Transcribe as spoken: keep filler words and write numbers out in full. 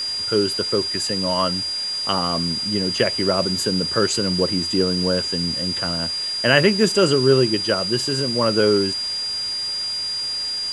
opposed to focusing on, um, you know, Jackie Robinson, the person and what he's dealing with, and, and kind of, and I think this does a really good job. This isn't one of those